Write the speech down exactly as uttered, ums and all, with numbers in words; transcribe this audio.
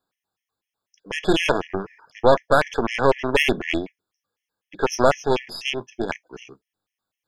But eleven, I walked back to my home baby, because nothing seemed to be happening.